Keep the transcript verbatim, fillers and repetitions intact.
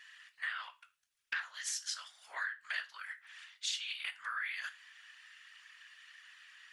Now, Alice is a horrid meddler. She and Maria